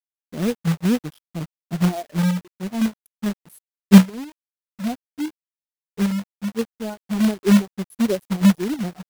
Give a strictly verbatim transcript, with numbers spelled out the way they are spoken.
Ja, schwierig fast. Aber, ähm, besonders halt das Idee hatten und dieses Jahr kam dann eben noch dazu, dass mein Sohn dann